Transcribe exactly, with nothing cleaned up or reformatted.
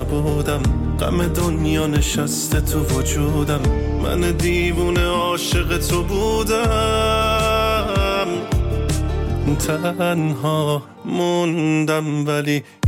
نبودم، غم دنیا نشسته تو وجودم، من دیوونه عاشق تو بودم، تنها موندم ولی